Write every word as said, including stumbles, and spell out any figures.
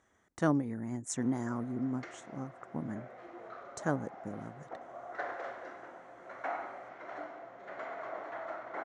Tell me your answer now, you much-loved woman. Tell it, beloved.